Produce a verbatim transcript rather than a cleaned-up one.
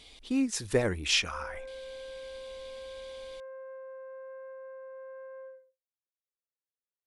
He's very shy.